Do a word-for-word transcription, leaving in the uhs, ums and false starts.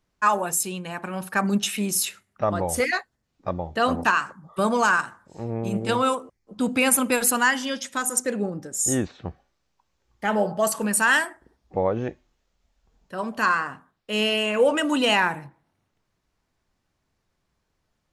assim, né? Para não ficar muito difícil. Tá Pode bom, ser? tá bom, tá Então bom. tá, vamos lá. Hum, Então eu, tu pensa no personagem e eu te faço as perguntas. isso, Tá bom, posso começar? pode. Então tá. É, homem ou mulher?